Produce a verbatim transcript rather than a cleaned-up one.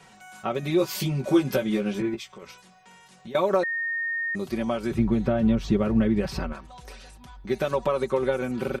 ha vendido cincuenta millones de discos. Y ahora, cuando tiene más de cincuenta años, llevar una vida sana. Guetta no para de colgar en